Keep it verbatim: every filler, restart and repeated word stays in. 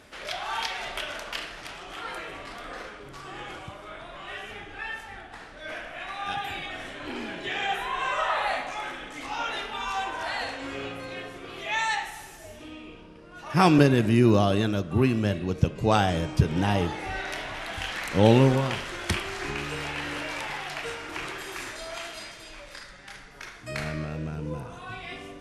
How many of you are in agreement with the choir tonight? Only one.